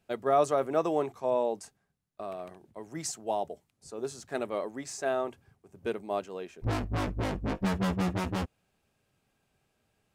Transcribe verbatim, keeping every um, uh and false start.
my browser, I have another one called uh, a Reese wobble. So this is kind of a Reese sound with a bit of modulation.